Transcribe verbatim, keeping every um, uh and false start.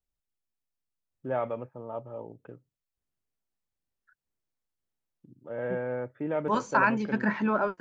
لعبة مثلا ألعبها وكده. آه في لعبة بص، أسئلة عندي فكرة ممكن. حلوة أوي